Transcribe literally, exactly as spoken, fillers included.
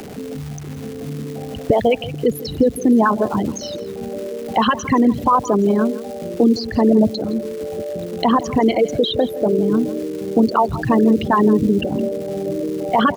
Berek ist vierzehn Jahre alt. Er hat keinen Vater mehr und keine Mutter. Er hat keine ältere Schwester mehr und auch keinen kleinen Bruder. Er hat